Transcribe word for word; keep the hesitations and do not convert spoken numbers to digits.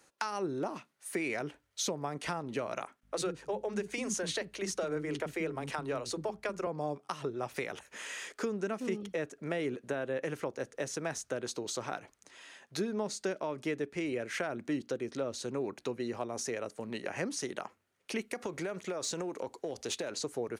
alla fel som man kan göra. Alltså, om det finns en checklista över vilka fel man kan göra så bockade de av alla fel. Kunderna fick mm. ett mail där, eller förlåt, ett sms där det stod så här: du måste av G D P R-skäl byta ditt lösenord då vi har lanserat vår nya hemsida. Klicka på glömt lösenord och återställ så får du